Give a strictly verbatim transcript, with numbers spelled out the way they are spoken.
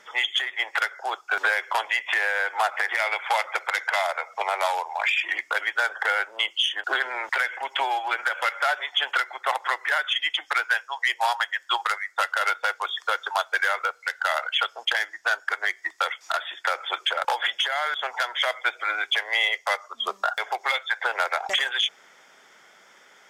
nici cei din trecut de condiție materială foarte precară până la urmă și evident că nici în trecutul îndepărtat, nici în trecutul apropiat și nici în prezent nu vin oameni în Dâmbrăvița care să aibă o situație materială precară și atunci evident că nu există asistat social. Oficial suntem șaptesprezece mii patru sute, o populație tânără, cincizeci